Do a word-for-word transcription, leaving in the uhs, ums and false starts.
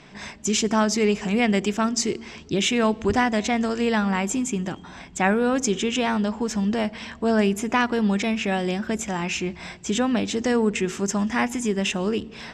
即使到距离很远的地方去，也是由不大的战斗力量来进行的。假如有几支这样的护从队为了一次大规模战事而联合起来时，其中每支队伍只服从他自己的首领，